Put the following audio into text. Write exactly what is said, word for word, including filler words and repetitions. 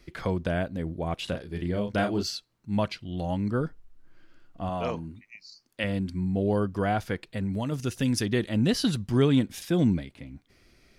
code that and they watch that video. That was much longer um, oh, and more graphic. And one of the things they did, and this is brilliant filmmaking,